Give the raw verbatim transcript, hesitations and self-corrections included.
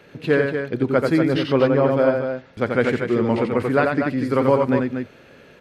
edukacyjne, szkoleniowe w zakresie może profilaktyki zdrowotnej.